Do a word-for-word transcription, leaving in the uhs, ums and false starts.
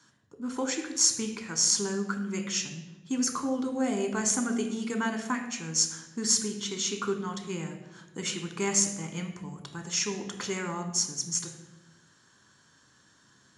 But before she could speak her slow conviction, he was called away by some of the eager manufacturers whose speeches she could not hear, though she would guess at their import by the short, clear answers Mister